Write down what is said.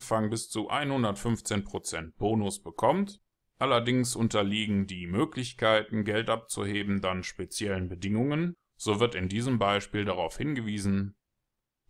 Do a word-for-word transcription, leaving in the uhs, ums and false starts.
Anfang bis zu hundertfünfzehn Prozent Bonus bekommt. Allerdings unterliegen die Möglichkeiten, Geld abzuheben, dann speziellen Bedingungen. So wird in diesem Beispiel darauf hingewiesen,